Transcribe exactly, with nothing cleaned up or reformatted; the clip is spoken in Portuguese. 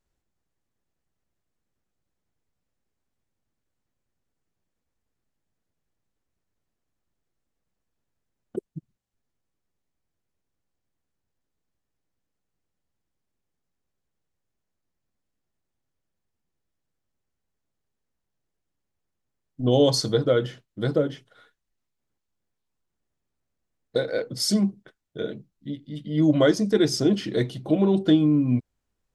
Nossa, verdade, verdade. É, é, sim. É, e, e- e o mais interessante é que, como não tem